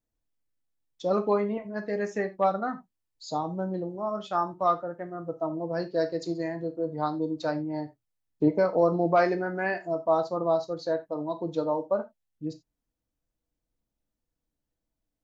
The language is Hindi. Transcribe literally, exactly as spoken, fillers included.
चल कोई नहीं, मैं तेरे से एक बार ना शाम में मिलूंगा, और शाम को आकर के मैं बताऊंगा भाई क्या क्या चीजें हैं जो तुझे ध्यान देनी चाहिए। ठीक है, और मोबाइल में मैं पासवर्ड वासवर्ड सेट करूंगा कुछ जगहों पर जिस